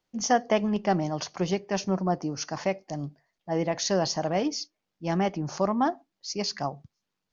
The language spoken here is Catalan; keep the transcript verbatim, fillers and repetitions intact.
Analitza tècnicament els projectes normatius que afecten la Direcció de Serveis i emet informe, si escau.